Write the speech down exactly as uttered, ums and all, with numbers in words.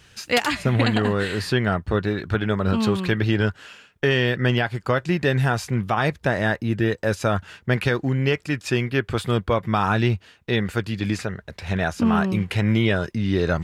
ja. som hun jo øh, synger på det, på det nummer, der hedder mm. Toast Kæmpe Hittet. Øh, men jeg kan godt lide den her sådan, vibe, der er i det. Altså, man kan jo unægteligt tænke på sådan noget Bob Marley, øh, fordi det ligesom, at han er så meget mm. inkarneret i, eller